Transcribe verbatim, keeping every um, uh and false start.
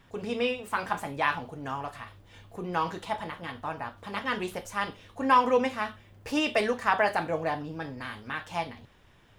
คุณพี่ไม่ฟังคำสัญญาของคุณน้องหรอกค่ะคุณน้องคือแค่พนักงานต้อนรับพนักงานรีเซพชันคุณน้องรู้ไหมคะพี่เป็นลูกค้าประจำโรงแรมนี้มันนานมากแค่ไหน